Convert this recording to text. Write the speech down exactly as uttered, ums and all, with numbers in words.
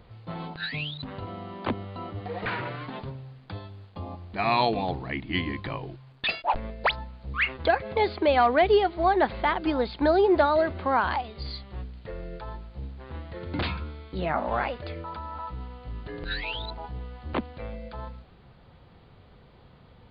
Oh, all right, here you go. Darkness may already have won a fabulous million dollar prize. Yeah, right.